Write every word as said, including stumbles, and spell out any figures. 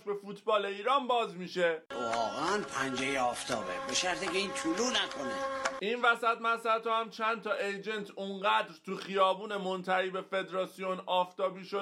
به فوتبال ایران باز میشه. واقعا پنجه آفتابه، به شرطی که این طلوع نکنه. این وسط مسطح هم چند تا ایجنت اونقدر تو خیابون منتهی به فدراسیون آفتابی شد